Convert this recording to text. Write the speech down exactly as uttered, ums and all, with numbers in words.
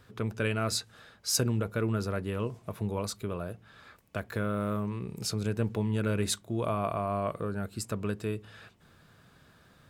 ten, který nás sedm Dakarů nezradil a fungoval skvěle, tak samozřejmě ten poměr risku a, a nějaký stability